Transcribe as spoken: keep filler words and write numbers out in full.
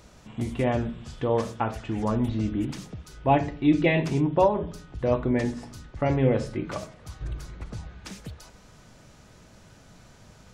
you can store up to one G B, but you can import documents from your S D card.